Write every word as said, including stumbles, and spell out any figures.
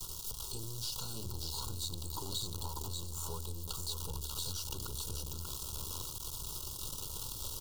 Im Steinbruch müssen die großen Brocken vor dem Transport zerstückelt werden.